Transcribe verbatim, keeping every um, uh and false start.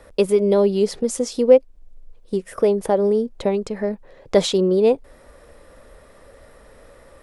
"Is it no use, Missus Hewitt?" he exclaimed suddenly, turning to her. "Does she mean it?"